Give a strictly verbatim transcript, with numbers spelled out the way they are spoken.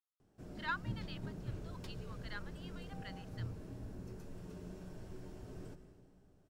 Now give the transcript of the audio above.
గ్రామీణ నేపథ్యంతో ఇది ఒక రమణీయమైన ప్రదేశం.